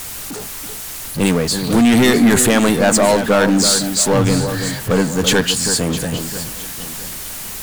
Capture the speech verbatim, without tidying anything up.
Anyways, when you hear your family, that's Olive Garden's slogan, but at the church it's the same thing.